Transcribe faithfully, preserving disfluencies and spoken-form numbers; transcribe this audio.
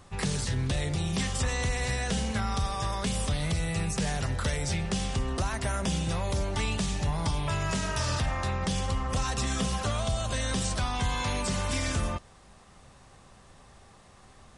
Cause you made me your telling all your friends that I'm crazy, like I'm the only one. Why'd you throw them stones at you?